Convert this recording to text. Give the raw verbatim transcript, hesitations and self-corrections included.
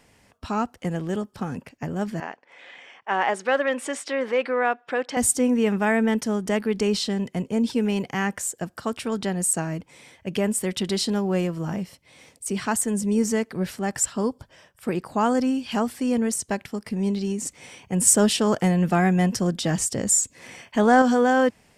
Pop and a little punk. I love that. Uh, as brother and sister, they grew up protesting the environmental degradation and inhumane acts of cultural genocide against their traditional way of life. See, Hassan's music reflects hope for equality, healthy and respectful communities, and social and environmental justice. Hello, hello.